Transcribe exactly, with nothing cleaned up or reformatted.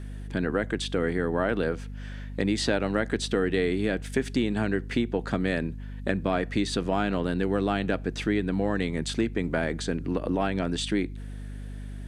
independent record store here where I live, and he said on Record Store Day he had fifteen hundred people come in and buy a piece of vinyl, and they were lined up at three in the morning in sleeping bags and l- lying on the street.